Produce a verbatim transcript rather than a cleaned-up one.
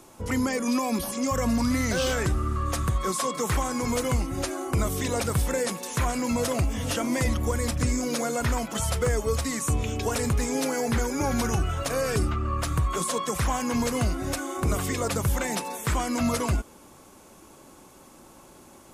Primeiro nome, Senhora Muniz. Ei, eu sou teu fã número um. Na fila da frente, fã número um. Chamei-lhe quarenta e um, ela não percebeu. Eu disse, quarenta e um é o meu número. Ei, eu sou teu fã número um. Na fila da frente, fã número um.